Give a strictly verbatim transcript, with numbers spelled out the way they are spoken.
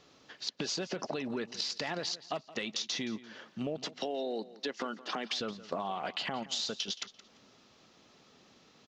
specifically with status updates to multiple different types of uh, accounts, such as